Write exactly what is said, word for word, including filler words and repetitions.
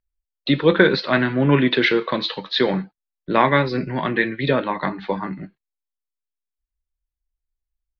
Die Brücke ist eine monolithische Konstruktion, Lager sind nur an den Widerlagern vorhanden.